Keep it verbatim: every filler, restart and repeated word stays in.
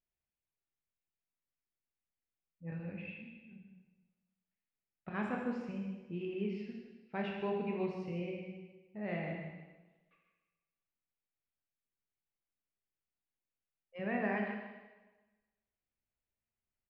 Oxe, passa por cima. Isso. Faz pouco de você. É, é verdade.